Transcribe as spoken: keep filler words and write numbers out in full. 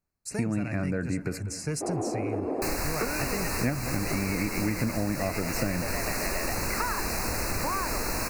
healing and their deepest consistency. And, I think yeah, and we, we can only offer the same.